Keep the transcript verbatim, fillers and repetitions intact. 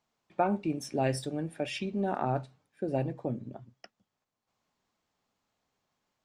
Bankdienstleistungen verschiedener Art für seine Kunden an.